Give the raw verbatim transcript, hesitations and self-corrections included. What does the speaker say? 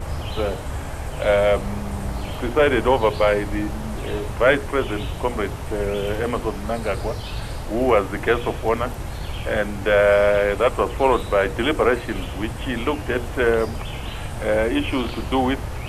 uh, um, presided over by the uh, Vice President, Comrade uh, Emmerson Mnangagwa, who was the guest of honor, and uh, that was followed by deliberations which looked at um, uh, issues to do with